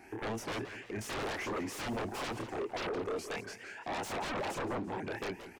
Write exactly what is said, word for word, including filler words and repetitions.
And so instead of actually someone contemplate all of those things. Uh, so I also wouldn't mind, I think,